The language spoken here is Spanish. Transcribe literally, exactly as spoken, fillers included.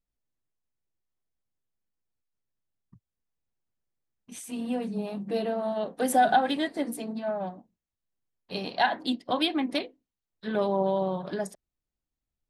Sí, oye, pero pues a- ahorita te enseño. Eh, ah, y obviamente lo, las